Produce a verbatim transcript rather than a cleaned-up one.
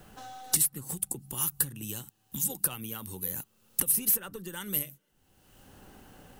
जिसने खुद को पाक कर लिया वो कामयाब हो गया। तफसीर सिरातुल जनान में है